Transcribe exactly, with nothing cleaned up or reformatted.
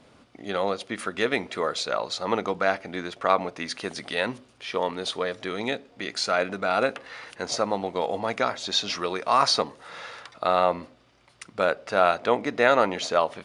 you know, let's be forgiving to ourselves. I'm going to go back and do this problem with these kids again, show them this way of doing it, be excited about it, and some of them will go, oh my gosh, this is really awesome. Um, but uh, don't get down on yourself if